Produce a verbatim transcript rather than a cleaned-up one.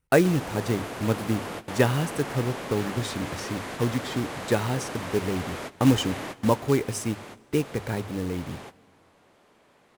ꯑꯩꯅ ꯊꯥꯖꯩ ꯃꯗꯨꯗꯤ ꯖꯍꯥꯖꯇ ꯊꯕꯛ ꯇꯧꯔꯤꯕꯁꯤꯡ ꯑꯁꯤ ꯍꯧꯖꯤꯛꯁꯨ ꯖꯍꯥꯖ ꯑꯗꯨꯗ ꯂꯩꯔꯤ ꯑꯃꯁꯨꯡ ꯃꯈꯣꯏ ꯑꯁꯤ ꯇꯦꯛꯇ ꯀꯥꯏꯗꯅ ꯂꯩꯔꯤ꯫